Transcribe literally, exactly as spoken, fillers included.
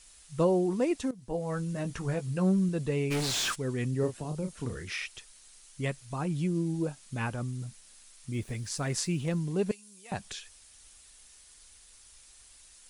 though later born than to have known the days wherein your father flourished, yet by you, madam, methinks I see him living yet.